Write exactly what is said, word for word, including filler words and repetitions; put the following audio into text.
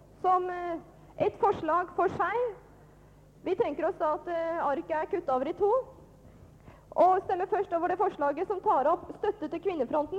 som et forslag for seg. Vi tenker oss at arket er kuttet over i to, og stemmer først over det forslaget som tar opp støtte til Kvinnefronten